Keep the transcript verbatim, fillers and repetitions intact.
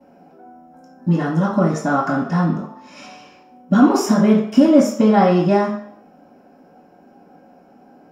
mirándola cuando estaba cantando. Vamos a ver qué le espera a ella